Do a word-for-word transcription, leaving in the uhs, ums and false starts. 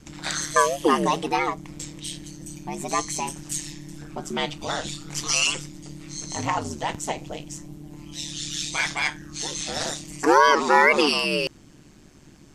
Not like that. Where's the duck say? What's the magic word? And how does the duck say, please? Good birdie!